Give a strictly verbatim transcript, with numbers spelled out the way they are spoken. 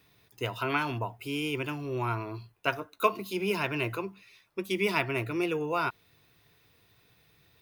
เดี๋ยวครั้งหน้าผมบอกพี่ไม่ต้องห่วง แต่ก็ ก็เมื่อกี้พี่หายไปไหนก็ เมื่อกี้พี่หายไปไหนก็ไม่รู้อะ